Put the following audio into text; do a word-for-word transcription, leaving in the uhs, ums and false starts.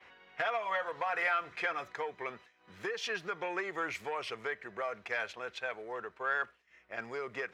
Hello, everybody. I'm Kenneth Copeland. This is the Believer's Voice of Victory broadcast. Let's have a word of prayer, and we'll get